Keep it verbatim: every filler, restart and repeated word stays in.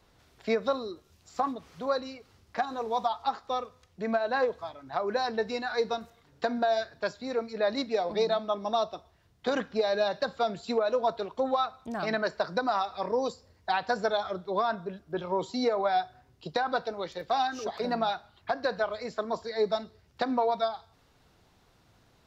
في ظل صمت دولي كان الوضع أخطر بما لا يقارن. هؤلاء الذين أيضا تم تسفيرهم إلى ليبيا وغيرها من المناطق، تركيا لا تفهم سوى لغة القوة. نعم. حينما استخدمها الروس اعتذر أردوغان بالروسية وكتابة وشفاها، وحينما هدد الرئيس المصري أيضا تم وضع